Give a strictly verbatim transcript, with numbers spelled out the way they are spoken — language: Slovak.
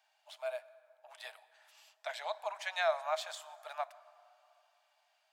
v smere úderu. Takže odporúčania naše sú pre